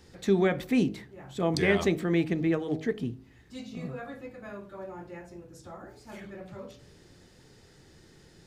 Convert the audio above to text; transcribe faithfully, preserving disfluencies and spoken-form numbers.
two webbed feet. Yeah. So yeah. dancing for me can be a little tricky. Did you ever think about going on Dancing with the Stars? Have you been approached?